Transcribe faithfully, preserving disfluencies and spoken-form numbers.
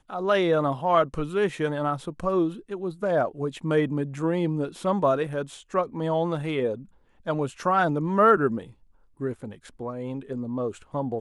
I lay in a hard position, and I suppose it was that which made me dream that somebody had struck me on the head and was trying to murder me," Griffin explained in the most humble